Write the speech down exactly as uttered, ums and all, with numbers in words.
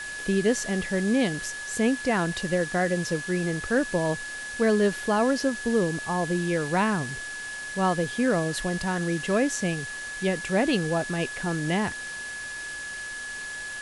Thetis and her nymphs sank down to their gardens of green and purple, where live flowers of bloom all the year round, while the heroes went on rejoicing, yet dreading what might come next.